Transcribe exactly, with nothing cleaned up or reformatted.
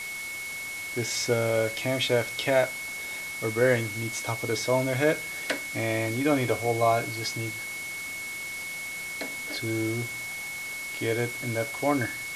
this uh, camshaft cap or bearing meets top of the cylinder head, and you don't need a whole lot, you just need to get it in that corner.